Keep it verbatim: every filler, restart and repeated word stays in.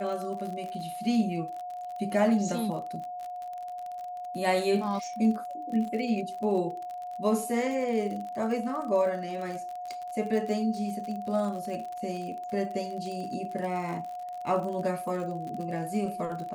aquelas roupas meio que de frio, fica linda a Sim. foto. E aí, Nossa. enquanto em frio, tipo, você, talvez não agora, né, mas você pretende, você tem plano, você, você pretende ir pra algum lugar fora do, do Brasil, fora do